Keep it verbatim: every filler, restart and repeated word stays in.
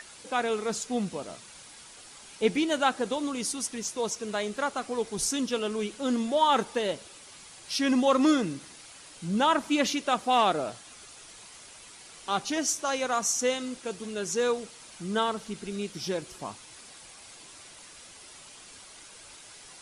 care îl răscumpără. E bine, dacă Domnul Iisus Hristos, când a intrat acolo cu sângele Lui în moarte și în mormânt, n-ar fi ieșit afară, acesta era semn că Dumnezeu n-ar fi primit jertfa.